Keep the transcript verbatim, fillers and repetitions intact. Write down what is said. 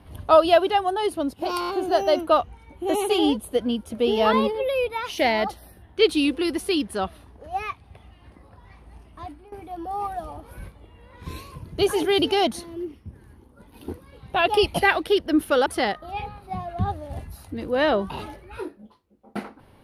Oh yeah, we don't want those ones picked because look, they've got the seeds that need to be um, shared. Off. Did you? You blew the seeds off? Yeah. I blew them all off. This is I really good. Them. That'll yeah. keep that'll keep them full, won't it? Yeah, I love it. It will.